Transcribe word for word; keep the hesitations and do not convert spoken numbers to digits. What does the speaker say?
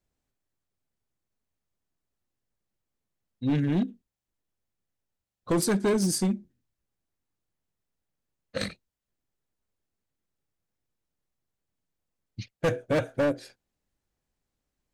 Uhum. Com certeza, sim.